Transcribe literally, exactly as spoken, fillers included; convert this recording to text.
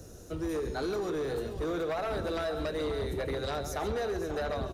வந்து நல்ல ஒரு இது ஒரு வாரம் இதெல்லாம் இது மாதிரி கிடைக்கிறதுலாம் செம்மையா இருக்குது இந்த இடம்.